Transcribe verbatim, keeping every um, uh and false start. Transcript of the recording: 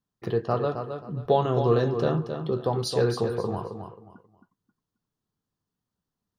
Tratada, bona o dolenta, tothom s'hi ha de conformar.